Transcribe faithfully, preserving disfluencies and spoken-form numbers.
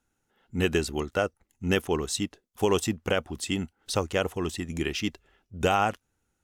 nedezvoltat, nefolosit, folosit prea puțin sau chiar folosit greșit, dar